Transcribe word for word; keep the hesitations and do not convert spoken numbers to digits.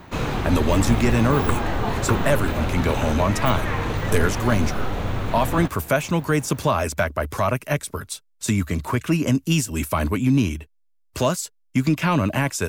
And the ones who get in early so everyone can go home on time. There's Grainger, offering professional-grade supplies backed by product experts so you can quickly and easily find what you need. Plus, you can count on access